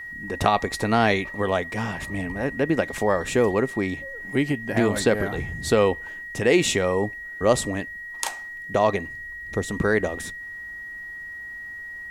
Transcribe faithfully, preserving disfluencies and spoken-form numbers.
the topics tonight, we're like, gosh, man, that'd be like a four-hour show. What if we we could do them separately? Yeah. So today's show, Russ went dogging for some prairie dogs.